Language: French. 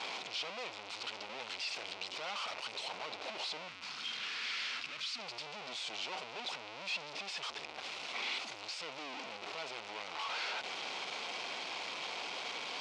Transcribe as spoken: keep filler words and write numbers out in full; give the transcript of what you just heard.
Jamais vous ne voudrez donner un récital de guitare après trois mois de course. L'absence d'idées de ce genre montre une utilité certaine. Vous savez ne pas avoir